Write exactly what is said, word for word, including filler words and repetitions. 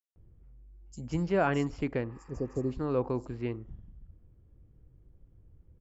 Ginger onions chicken is a traditional local cuisine.